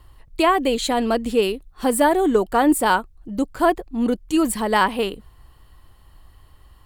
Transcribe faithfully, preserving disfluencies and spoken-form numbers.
त्या देशांमध्ये हजारो लोकांचा दुःखद मृत्यू झाला आहे.